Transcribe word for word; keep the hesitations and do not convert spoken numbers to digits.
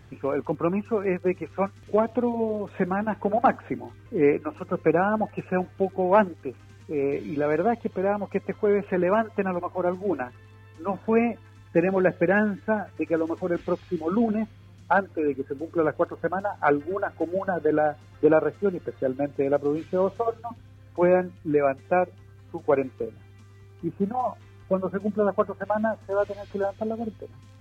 Dijo, el compromiso es de que son cuatro semanas como máximo. Eh, nosotros esperábamos que sea un poco antes, eh, y la verdad es que esperábamos que este jueves se levanten a lo mejor algunas. No fue, tenemos la esperanza de que a lo mejor el próximo lunes, antes de que se cumplan las cuatro semanas, algunas comunas de la, de la región, especialmente de la provincia de Osorno, puedan levantar su cuarentena. Y si no, cuando se cumplan las cuatro semanas, se va a tener que levantar la cuarentena.